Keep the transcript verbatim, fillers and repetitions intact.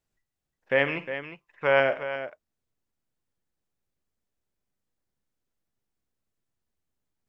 فاهمني؟ ف